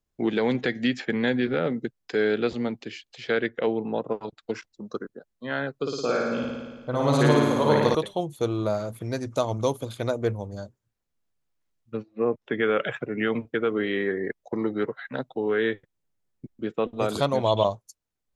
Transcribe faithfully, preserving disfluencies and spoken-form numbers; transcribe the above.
ولو انت جديد في النادي ده بت... لازم تش- تشارك اول مرة وتخش تتدرب يعني يعني قصة يعني يعني هم لازم يكونوا فرغوا كويسة. طاقتهم في ال... في النادي بتاعهم ده وفي الخناق بينهم يعني. بالظبط كده آخر اليوم كده بي... كله بيروح هناك وإيه بيطلع اللي في يتخانقوا مع نفسه. بعض.